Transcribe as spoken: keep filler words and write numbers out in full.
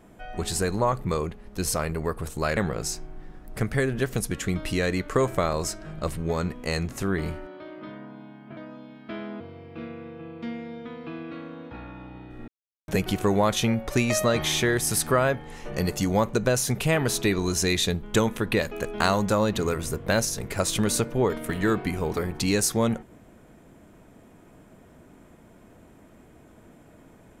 which is a lock mode designed to work with light cameras. Compare the difference between P I D profiles of one and three. Thank you for watching. Please like, share, subscribe, and if you want the best in camera stabilization, don't forget that Owl Dolly delivers the best in customer support for your Beholder D S one